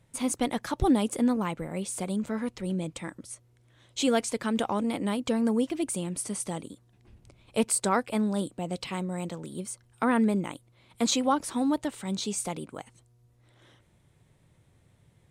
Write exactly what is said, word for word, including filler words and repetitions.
has spent a couple nights in the library studying for her three midterms. She likes to come to Alden at night during the week of exams to study. It's dark and late by the time Miranda leaves, around midnight, and she walks home with the friend she studied with.